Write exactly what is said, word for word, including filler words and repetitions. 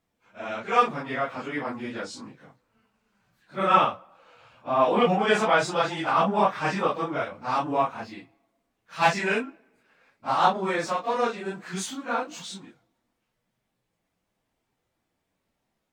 아, 그런 관계가 가족의 관계이지 않습니까? 그러나 아, 오늘 본문에서 말씀하신 이 나무와 가지는 어떤가요? 나무와 가지. 가지는 나무에서 떨어지는 그 순간 죽습니다.